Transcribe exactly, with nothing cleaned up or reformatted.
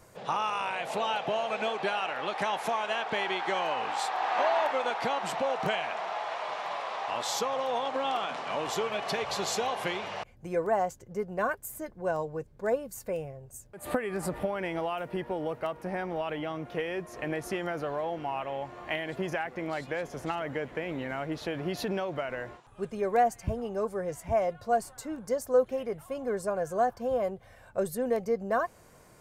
High fly ball and no doubter. Look how far that baby goes. Over the Cubs bullpen. A solo home run. Ozuna takes a selfie. The arrest did not sit well with Braves fans. It's pretty disappointing. A lot of people look up to him, a lot of young kids, and they see him as a role model. And if he's acting like this, it's not a good thing, you know. He should, he should know better. With the arrest hanging over his head, plus two dislocated fingers on his left hand, Ozuna did not